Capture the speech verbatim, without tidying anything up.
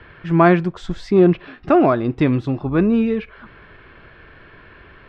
mais do que suficientes. Então, olhem, temos um Rubanias,